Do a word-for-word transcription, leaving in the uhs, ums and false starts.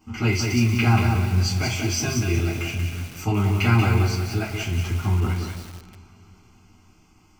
Placed Dean Gallo in the Special Assembly election following Gallo's election to Congress.